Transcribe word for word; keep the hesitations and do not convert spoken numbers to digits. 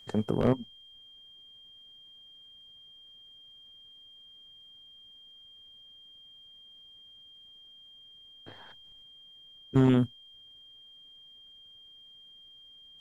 كان تمام. امم